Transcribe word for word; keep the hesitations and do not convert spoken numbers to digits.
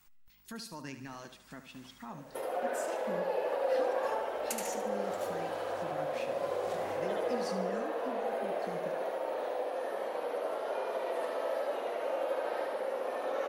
First of all, they acknowledge corruption is a problem. But second, how can possibly fight corruption? There is no political company.